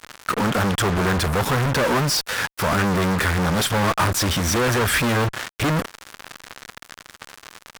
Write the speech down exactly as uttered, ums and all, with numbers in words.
und eine turbulente Woche hinter uns. Vor allen Dingen Karina Meschbauer hat sich sehr, sehr viel hin